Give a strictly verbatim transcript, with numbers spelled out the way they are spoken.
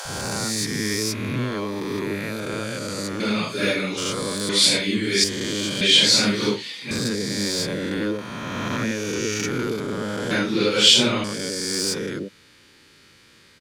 A legrangossági művészések számító Budapesten a